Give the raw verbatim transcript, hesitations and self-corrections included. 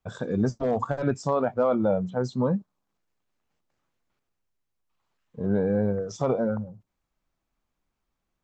أخ- اللي اسمه خالد صالح ده، ولا مش عارف اسمه ايه. آه، صار آه،